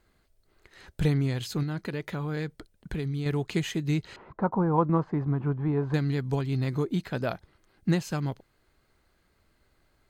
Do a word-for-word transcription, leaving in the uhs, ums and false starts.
Premijer Sunak rekao je premijeru Kishidi kako je odnos između dvije zemlje bolji nego ikada, ne samo